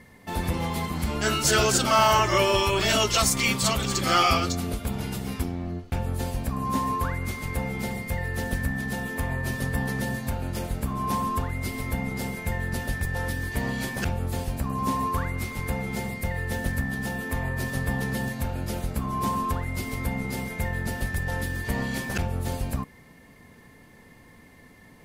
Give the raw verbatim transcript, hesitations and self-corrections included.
Until tomorrow, he'll just keep talking to God.